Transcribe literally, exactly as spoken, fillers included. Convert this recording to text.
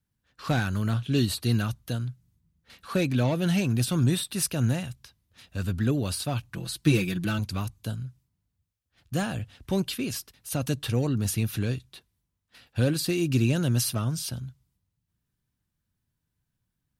Stjärnorna lyste i natten. Skägglaven hängde som mystiska nät över blåsvart och spegelblankt vatten. Där på en kvist satt ett troll med sin flöjt. Höll sig i grenen med svansen.